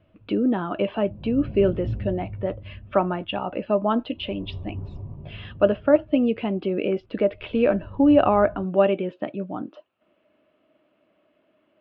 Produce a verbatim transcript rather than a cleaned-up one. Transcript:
do now if I do feel disconnected from my job, if I want to change things? Well, the first thing you can do is to get clear on who you are and what it is that you want.